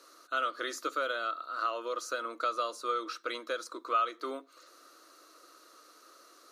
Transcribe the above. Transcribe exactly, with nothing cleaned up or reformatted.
Áno, Christopher Halvorsen ukázal svoju šprinterskú kvalitu.